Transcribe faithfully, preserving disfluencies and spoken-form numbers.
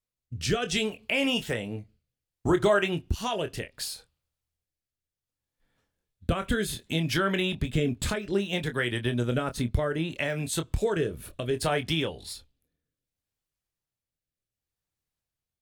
judging anything regarding politics. Doctors in Germany became tightly integrated into the Nazi Party and supportive of its ideals.